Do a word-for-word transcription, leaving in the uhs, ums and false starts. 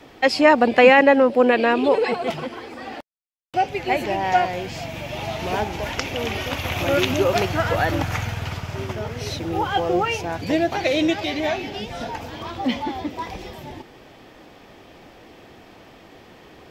Siya, bantayanan mo po na namo. Hi guys. Mag maligo migkuan. Swimming pool sa. Di na ta kainit kay diha.